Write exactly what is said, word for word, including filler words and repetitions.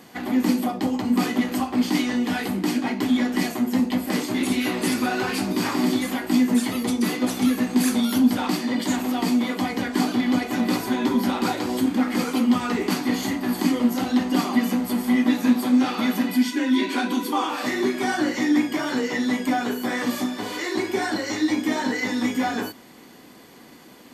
Wir sind verboten, weil wir trocken stehlen greifen. I P-Adressen sind gefälscht, wir gehen über Leichen. Ihr sagt, wir sind kriminell, doch wir sind nur die User. Im Knast saugen wir weiter, Copyright sind was für Loser. Tupac, Kurt und Marley, der Shit ist für uns alle da. Wir sind zu viel, wir sind zu nah, wir sind zu schnell, ihr könnt uns mal. Illegale, illegale, illegale Fans. Illegale, illegale, illegale